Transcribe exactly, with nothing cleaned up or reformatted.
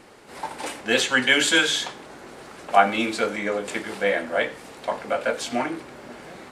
This reduces by means of the iliotibial band, right? Talked about that this morning.